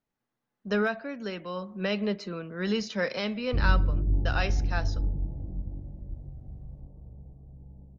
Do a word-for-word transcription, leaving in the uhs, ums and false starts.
The record label Magnatune released her ambient album, "The Ice Castle".